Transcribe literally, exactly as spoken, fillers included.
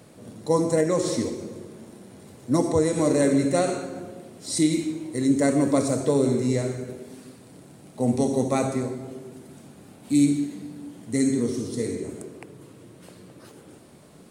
Contra el ocio. No podemos rehabilitar si el interno pasa todo el día con poco patio y dentro de su celda.